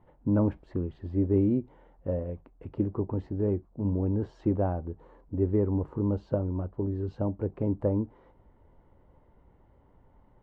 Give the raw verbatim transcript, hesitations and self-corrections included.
não especialistas. E daí uh, aquilo que eu considerei como a necessidade de haver uma formação e uma atualização para quem tem